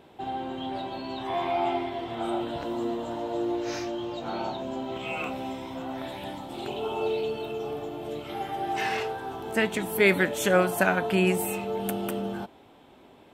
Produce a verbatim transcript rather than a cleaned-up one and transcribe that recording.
Is that your favorite show, Sakis?